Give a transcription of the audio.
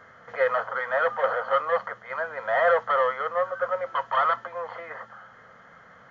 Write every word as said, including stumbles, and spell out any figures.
Que nuestro dinero, pues son los que tienen dinero, pero yo no, no tengo ni papá la pinches